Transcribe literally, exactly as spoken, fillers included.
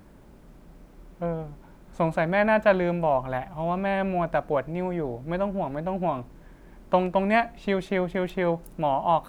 เออสงสัยแม่น่าจะลืมบอกแหละเพราะว่าแม่มัวแต่ปวดนิ้วอยู่ไม่ต้องห่วงไม่ต้องห่วงตรงตรงเนี้ยชิวชิวชิวชิวหมอออก